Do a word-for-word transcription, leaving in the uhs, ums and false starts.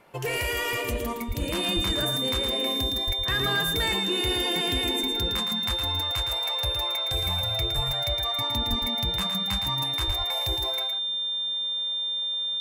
In Jesus' name, I must make it.